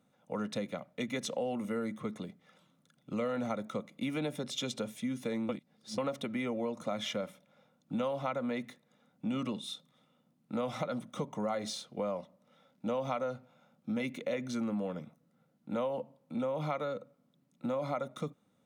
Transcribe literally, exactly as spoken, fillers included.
order takeout. It gets old very quickly. Learn how to cook, even if it's just a few things. You don't have to be a world-class chef. Know how to make noodles. Know how to cook rice well. Know how to make eggs in the morning. Know know how to know how to cook